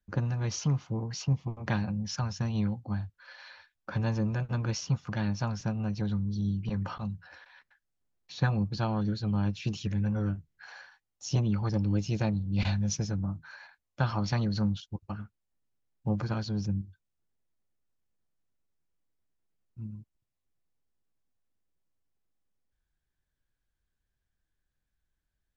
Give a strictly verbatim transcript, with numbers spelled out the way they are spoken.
跟那个幸福幸福感上升也有关，可能人的那个幸福感上升了就容易变胖。虽然我不知道有什么具体的那个机理或者逻辑在里面那是什么，但好像有这种说法，我不知道是不是真的。嗯